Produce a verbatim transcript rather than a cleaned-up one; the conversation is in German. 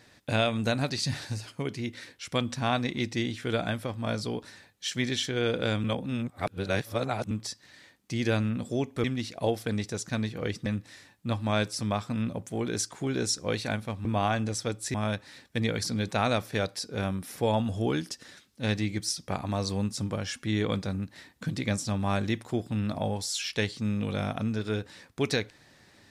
Ähm, dann hatte ich so die spontane Idee, ich würde einfach mal so schwedische ähm, Noten und die dann rot ziemlich aufwendig, das kann ich euch nennen, nochmal zu machen, obwohl es cool ist, euch einfach malen, das war zehnmal, wenn ihr euch so eine Dala-Pferd-Form ähm, holt, äh, die gibt's bei Amazon zum Beispiel und dann könnt ihr ganz normal Lebkuchen ausstechen oder andere Butter.